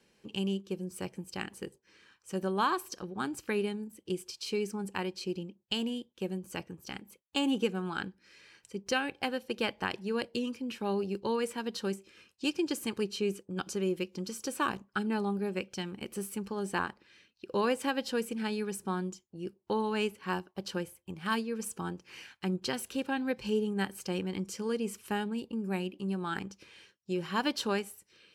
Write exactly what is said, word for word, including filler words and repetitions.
in any given circumstances. So the last of one's freedoms is to choose one's attitude in any given circumstance, any given one. So don't ever forget that. You are in control. You always have a choice. You can just simply choose not to be a victim. Just decide, I'm no longer a victim. It's as simple as that. You always have a choice in how you respond. You always have a choice in how you respond. And just keep on repeating that statement until it is firmly ingrained in your mind. You have a choice.